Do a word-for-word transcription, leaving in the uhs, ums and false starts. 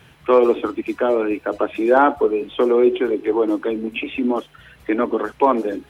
todos los certificados de discapacidad por el solo hecho de que, bueno, que hay muchísimos que no corresponden.